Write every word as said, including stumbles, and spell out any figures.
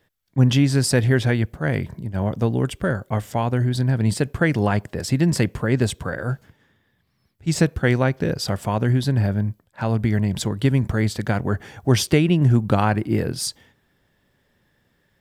when Jesus said, here's how you pray, you know, the Lord's Prayer, our Father who's in heaven, he said, pray like this. He didn't say, pray this prayer. He said, pray like this, our Father who's in heaven, hallowed be your name. So we're giving praise to God. We're, we're stating who God is.